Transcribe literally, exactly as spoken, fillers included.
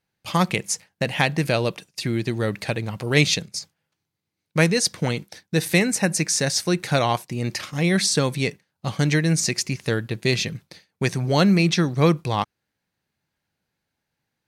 pockets that had developed through the road-cutting operations. By this point, the Finns had successfully cut off the entire Soviet one hundred sixty-third Division, with one major roadblock